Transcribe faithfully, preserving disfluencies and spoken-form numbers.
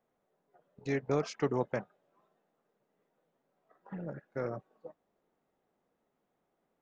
The door stood open. Like, uh,